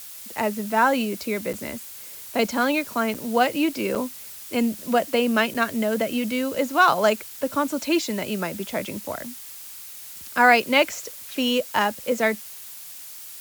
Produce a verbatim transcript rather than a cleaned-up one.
as value to your business by telling your client what you do and what they might not know that you do as well, like the consultation that you might be charging for. All right, next fee up is our